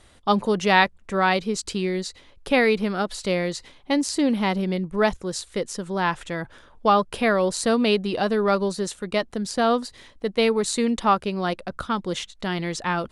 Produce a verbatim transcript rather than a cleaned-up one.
Uncle Jack dried his tears, carried him upstairs, and soon had him in breathless fits of laughter, while Carol so made the other Ruggleses forget themselves that they were soon talking like accomplished diners out,